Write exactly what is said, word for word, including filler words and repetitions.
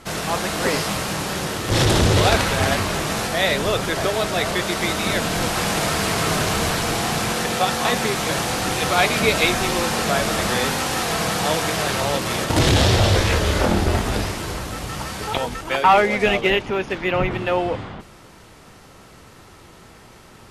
On the green. Well, that's bad. Hey, look, there's someone like fifty feet in the air. If I, I think if I can get eight people to survive on the grid, I'll get like all of you. Oh, how are you gonna get it to us if you don't even know